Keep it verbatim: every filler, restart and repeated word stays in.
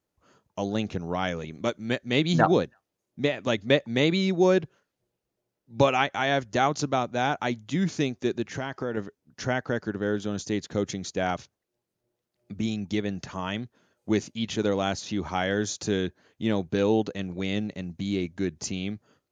a Lincoln Riley, but m- maybe he no. would. Like maybe he would, but I, I have doubts about that. I do think that the track record of track record of Arizona State's coaching staff being given time with each of their last few hires to, you know, build and win and be a good team